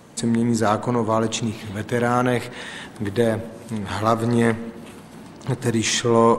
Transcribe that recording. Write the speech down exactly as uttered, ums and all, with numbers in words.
Se mění zákon o válečných veteránech, kde hlavně tedy šlo